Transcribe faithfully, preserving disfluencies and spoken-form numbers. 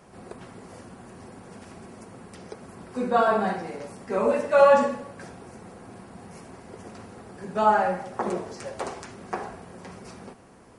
Goodbye, my dears. Go with God. Goodbye, daughter.